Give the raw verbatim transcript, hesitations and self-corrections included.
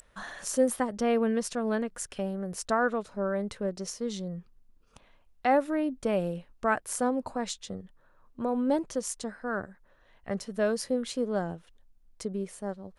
since that day when Mister Lennox came and startled her into a decision. Every day brought some question, momentous to her and to those whom she loved, to be settled.